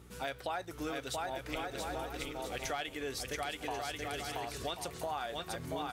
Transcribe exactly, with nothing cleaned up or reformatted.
I applied the glue with a small paint. I tried to get it as thick as possible. Once applied, once applied.